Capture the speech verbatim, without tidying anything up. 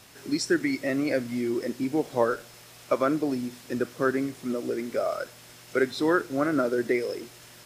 lest there be any of you an evil heart of unbelief in departing from the living God. But exhort one another daily,